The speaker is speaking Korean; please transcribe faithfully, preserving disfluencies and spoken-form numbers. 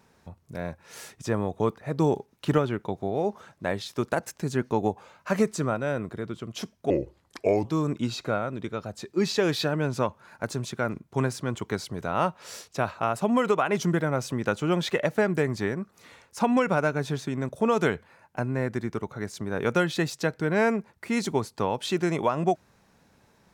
네, 이제 뭐 곧 해도 길어질 거고 날씨도 따뜻해질 거고 하겠지만은 그래도 좀 춥고 어두운 이 시간 우리가 같이 으쌰으쌰 하면서 아침 시간 보냈으면 좋겠습니다. 자, 아, 선물도 많이 준비해놨습니다. 조정식의 에프엠 대행진 선물 받아가실 수 있는 코너들 안내해드리도록 하겠습니다. 여덟 시에 시작되는 퀴즈 고스톱 시드니 왕복